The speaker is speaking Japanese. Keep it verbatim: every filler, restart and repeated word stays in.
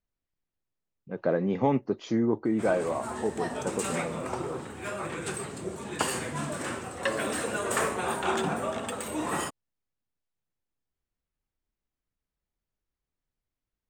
だから日本と中国以外はほぼ行ったことないんですよ。